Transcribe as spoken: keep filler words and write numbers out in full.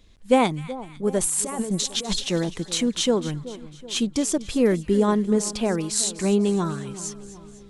Then, with a savage gesture at the two children, she disappeared beyond Miss Terry's straining eyes.